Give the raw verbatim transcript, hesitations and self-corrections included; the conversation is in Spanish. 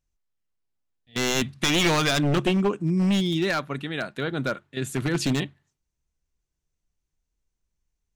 Eh, te digo, o sea, no tengo ni idea, porque mira, te voy a contar. Este, fui al cine.